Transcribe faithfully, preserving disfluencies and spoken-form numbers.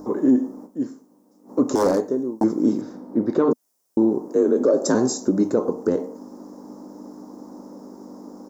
if okay, I tell you, if if you become uh, got a chance to become a pet,